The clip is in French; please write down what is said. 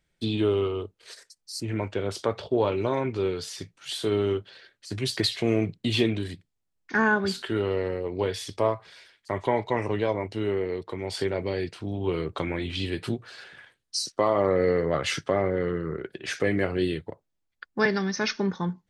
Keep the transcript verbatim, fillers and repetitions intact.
Si, euh, si je m'intéresse pas trop à l'Inde, c'est plus, euh, c'est plus question hygiène de vie. Ah Parce oui. que, euh, ouais, c'est pas. Enfin, quand, quand je regarde un peu euh, comment c'est là-bas et tout, euh, comment ils vivent et tout, c'est pas. Euh, voilà, je suis pas, euh, je suis pas émerveillé, quoi. Ouais, non, mais ça, je comprends.